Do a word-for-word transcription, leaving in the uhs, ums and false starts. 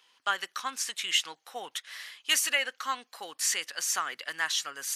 by the Constitutional Court. Yesterday, the Con Court set aside a nationalist